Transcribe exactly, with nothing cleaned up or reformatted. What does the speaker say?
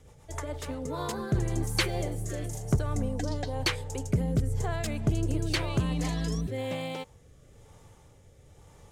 That you warn sisters, stormy weather, because it's Hurricane Katrina.